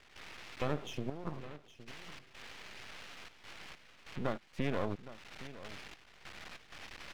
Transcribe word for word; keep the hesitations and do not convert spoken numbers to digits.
ثلاث شهور ثلاث شهور لا كتير أوي لا كتير أوي